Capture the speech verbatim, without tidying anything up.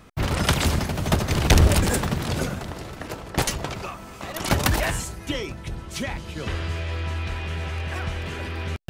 Spectacular.